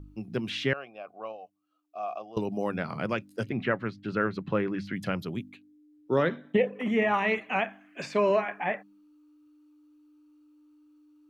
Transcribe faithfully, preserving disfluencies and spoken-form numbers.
them sharing that role uh, a little more now. I like. I think Jeffress deserves to play at least three times a week. Right? Yeah. Yeah. I. I so I. I